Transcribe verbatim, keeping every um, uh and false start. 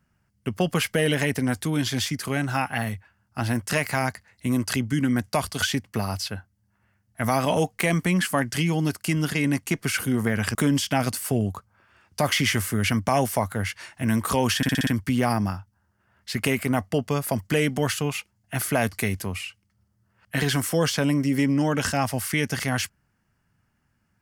De poppenspeler reed er naartoe in zijn Citroën H I. Aan zijn trekhaak hing een tribune met tachtig zitplaatsen. Er waren ook campings waar driehonderd kinderen in een kippenschuur werden gekunst naar het volk. Taxichauffeurs en bouwvakkers en hun kroos in pyjama. Ze keken naar poppen van playborstels en fluitketels. Er is een voorstelling die Wim Noordegraaf al veertig jaar speelt.